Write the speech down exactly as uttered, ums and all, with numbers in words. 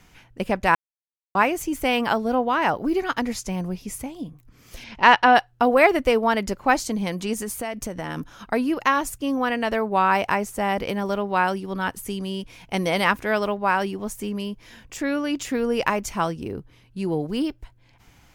They kept asking, why is he saying a little while? We do not understand what he's saying. Uh, uh, aware that they wanted to question him, Jesus said to them, are you asking one another why I said in a little while you will not see me, and then after a little while you will see me? Truly, truly, I tell you, you will weep